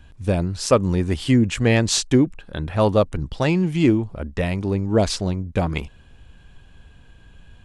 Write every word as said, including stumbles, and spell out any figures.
Then suddenly the huge man stooped and held up in plain view a dangling wrestling dummy.